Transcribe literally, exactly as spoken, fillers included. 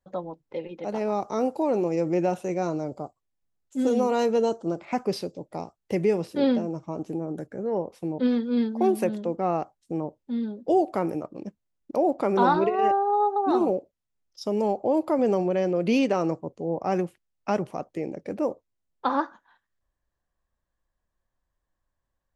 と思って見てた。あれはアンコールの呼び出しがなんか普通のライブだとなんか拍手とか手拍子みたいな感じなんだけど、うん、そのコンセプトがその、うん、狼なのね。狼の群れのその狼の群れのリーダーのことをアルフ、アルファっていうんだけど、あ